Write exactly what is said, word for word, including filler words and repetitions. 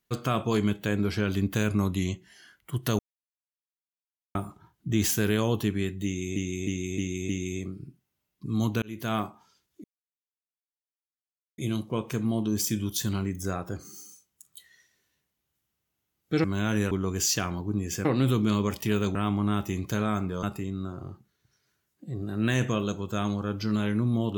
realtà poi mettendoci all'interno di tutta una di stereotipi e di, di, di modalità in un qualche modo istituzionalizzate. Però magari è quello che siamo, quindi se però noi dobbiamo partire da eravamo nati in Thailandia, nati in, in Nepal, potevamo ragionare in un modo,